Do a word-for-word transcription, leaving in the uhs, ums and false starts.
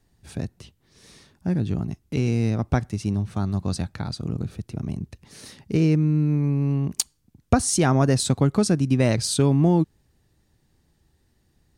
effetti, hai ragione. E a parte sì, non fanno cose a caso loro effettivamente. E, mh, passiamo adesso a qualcosa di diverso, molto